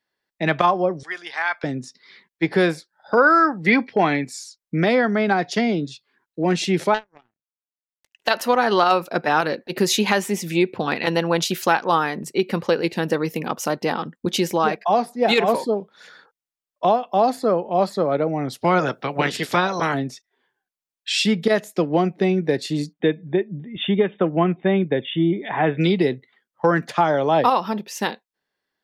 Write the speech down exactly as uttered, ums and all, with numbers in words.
and about what really happens, because her viewpoints may or may not change once she flatlines. That's what I love about it, because she has this viewpoint, and then when she flatlines, it completely turns everything upside down, which is like yeah, also, yeah, beautiful. Also, also, also, I don't want to spoil it, but when she flatlines, she gets the one thing that she's that, that she gets the one thing that she has needed her entire life. Oh, one hundred percent.